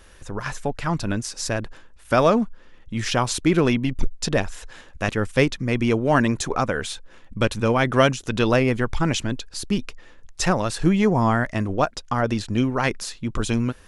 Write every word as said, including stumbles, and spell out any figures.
with wrathful countenance, said, "Fellow, you shall speedily be put to death, that your fate may be a warning to others. But though I grudge the delay of your punishment, speak, tell us who you are, and what are these new rights you presume